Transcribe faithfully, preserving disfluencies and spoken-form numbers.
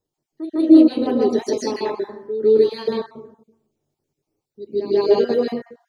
ไม่มีวันหยุดราชการรู้หรือยังหยุดยาวด้วย